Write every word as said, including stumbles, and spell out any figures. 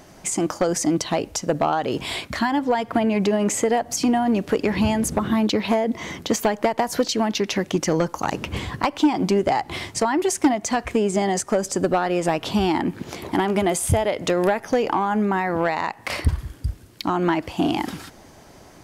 Nice and close and tight to the body. Kind of like when you're doing sit-ups, you know, and you put your hands behind your head, just like that. That's what you want your turkey to look like. I can't do that. So I'm just going to tuck these in as close to the body as I can. And I'm going to set it directly on my rack, on my pan.